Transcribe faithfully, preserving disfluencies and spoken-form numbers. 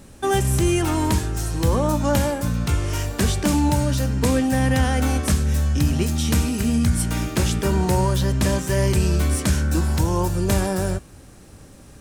Силу слова, то, что может больно ранить и лечить, то, что может озарить духовно.